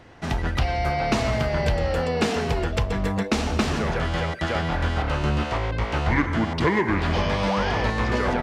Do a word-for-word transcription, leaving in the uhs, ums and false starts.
Liquid television.